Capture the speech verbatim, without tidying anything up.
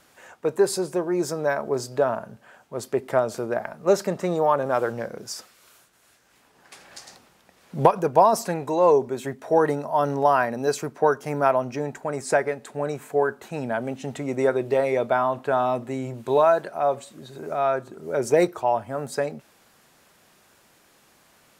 But this is the reason that was done, was because of that. Let's continue on in other news. But the Boston Globe is reporting online, and this report came out on June twenty-second, twenty fourteen. I mentioned to you the other day about uh, the blood of, uh, as they call him, Saint